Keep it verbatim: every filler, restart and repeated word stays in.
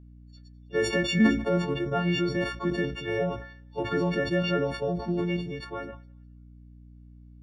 Cette nuit, un boulevard et Joseph côté de pierre, représentent la Vierge à l'enfant couronnée d'étoiles.